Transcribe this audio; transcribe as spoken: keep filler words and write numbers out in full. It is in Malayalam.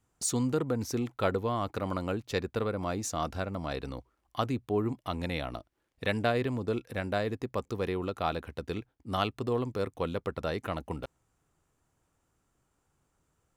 സുന്ദർബൻസിൽ കടുവാ ആക്രമണങ്ങൾ ചരിത്രപരമായി സാധാരണമായിരുന്നു, അത് ഇപ്പോഴും അങ്ങനെയാണ്, രണ്ടായിരം മുതൽ രണ്ടായിരത്തി പത്ത് വരെയുള്ള കാലഘട്ടത്തിൽ നാല്പതോളം പേർ കൊല്ലപ്പെട്ടതായി കണക്കുണ്ട്.